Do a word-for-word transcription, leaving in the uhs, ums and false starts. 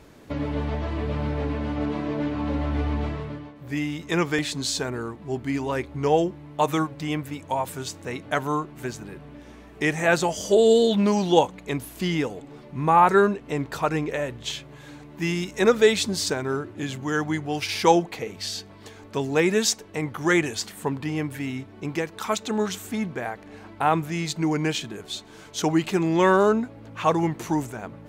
The Innovation Center will be like no other D M V office they ever visited. It has a whole new look and feel, modern and cutting edge. The Innovation Center is where we will showcase the latest and greatest from D M V and get customers' feedback on these new initiatives so we can learn how to improve them.